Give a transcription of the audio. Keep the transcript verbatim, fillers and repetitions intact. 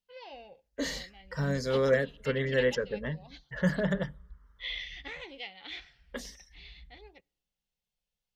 もう、何感情で取り乱れちゃってね。ああみたいな。なんか